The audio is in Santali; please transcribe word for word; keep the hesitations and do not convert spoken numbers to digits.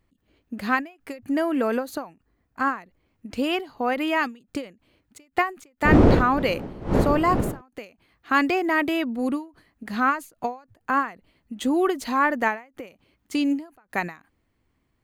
ᱜᱷᱟᱱᱮ ᱠᱟᱴᱱᱟᱣ ᱞᱚᱞᱚᱥᱚᱝ ᱟᱨ ᱰᱷᱮᱨ ᱦᱚᱭ ᱨᱮᱭᱟᱜ ᱢᱤᱫᱴᱟᱝ ᱪᱮᱛᱟᱱ ᱪᱮᱛᱟᱱ ᱴᱷᱟᱣ ᱨᱮ ᱥᱚᱞᱟᱠ ᱥᱟᱣᱛᱮ ᱦᱟᱸᱰᱮ ᱱᱟᱰᱮ ᱵᱩᱨᱩ, ᱜᱷᱟᱥ ᱚᱛ ᱟᱨ ᱡᱷᱩᱲᱼᱡᱷᱟᱲ ᱫᱟᱨᱟᱭᱛᱮ ᱪᱤᱱᱦᱟᱹᱯ ᱟᱠᱟᱱᱟ ᱾